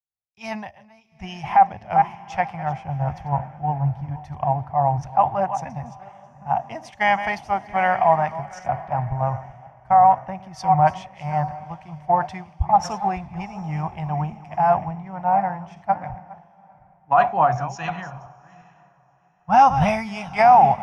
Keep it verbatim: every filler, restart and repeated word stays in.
In the habit of checking our show notes, we'll, we'll link you to all of Carl's outlets and his uh, Instagram, Facebook, Twitter, all that good stuff down below. Carl, thank you so much, and looking forward to possibly meeting you in a week uh, when you and I are in Chicago. Likewise, and same here. Well, there you go.